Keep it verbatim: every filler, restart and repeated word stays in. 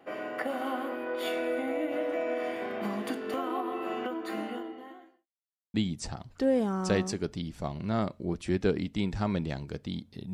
立场，对啊，在这个地方，那我觉得一定他们两个地